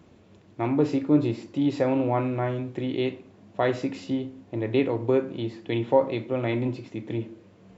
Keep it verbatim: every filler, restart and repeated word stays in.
number sequence is T seven one nine three eight five six C and date of birth is twenty four April nineteen sixty three